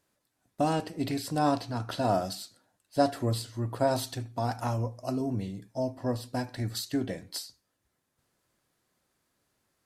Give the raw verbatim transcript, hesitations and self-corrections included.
But it is not a class that was requested by our alumni or prospective students.